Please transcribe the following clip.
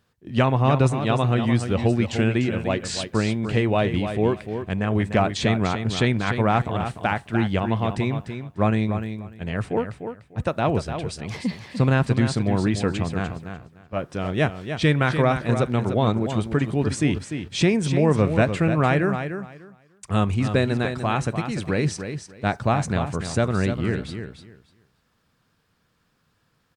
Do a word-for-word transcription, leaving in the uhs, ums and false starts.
Yamaha, doesn't Yamaha, doesn't Yamaha use the Holy Trinity, Trinity of like spring K Y B fork, and now we've got Shane Ra- Shane, Shane McElrath on a factory Yamaha team, team running, running an air fork? I thought that I was thought interesting. That was interesting. So I'm going to have to do some more research on that. But uh, yeah, uh, yeah, Shane McElrath ends up number one, which was pretty cool to see. Shane's more of a veteran rider. Um, he's um, been he's in that been class. In that I think he's raced, raced that class now for seven or eight years.